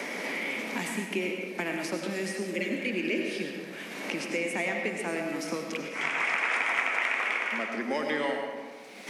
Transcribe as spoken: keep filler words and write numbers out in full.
Así que para nosotros es un gran privilegio que ustedes hayan pensado en nosotros. Matrimonio